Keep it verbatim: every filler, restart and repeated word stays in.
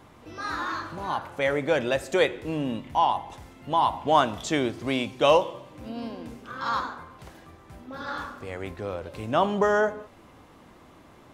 Mop. Mop. Very good. Let's do it. Mm, op. Mop. One, two, three, go. Mm, op. Mop. Very good. Okay, number